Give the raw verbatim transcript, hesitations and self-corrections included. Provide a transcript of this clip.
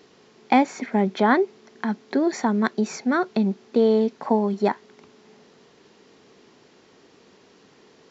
S Rajendran, Abdul Samad Ismail and Tay Koh Yat